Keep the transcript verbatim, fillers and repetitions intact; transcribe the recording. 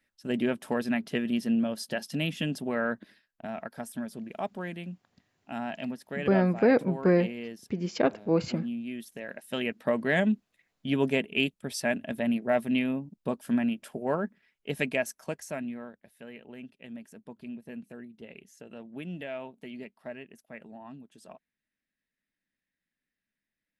So they do have tours and activities in most destinations where uh, our customers will be operating. Uh, and what's great about Viator is uh, when you use their affiliate program, you will get eight percent of any revenue booked from any tour if a guest clicks on your affiliate link and makes a booking within thirty days. So the window that you get credit is quite long, which is all.